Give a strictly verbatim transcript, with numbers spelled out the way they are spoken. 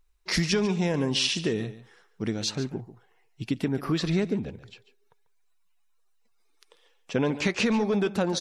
규정해야 하는 시대에 우리가 살고 있기 때문에 그것을 해야 된다는 거죠. 저는 캐캐 묵은 듯한